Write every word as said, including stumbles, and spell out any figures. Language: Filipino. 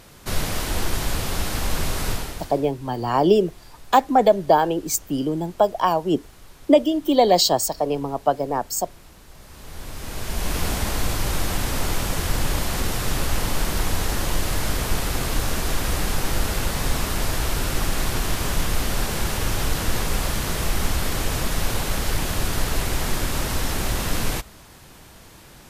Sa kanyang malalim at madamdaming estilo ng pag-awit, naging kilala siya sa kanyang mga pagganap sa